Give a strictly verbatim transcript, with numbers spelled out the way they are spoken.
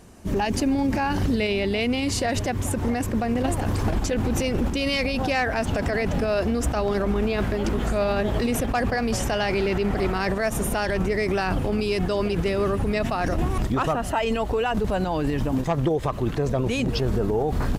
Place munca, le e lene și așteaptă să primească bani de la stat. Cel puțin tinerii chiar asta cred că nu stau în România pentru că li se par prea mici salariile din prima. Ar vrea să sară direct la o mie două mii de euro cum e afară. Asta s-a inoculat după nouăzeci, domnule. Fac două facultăți, dar nu funcționez deloc.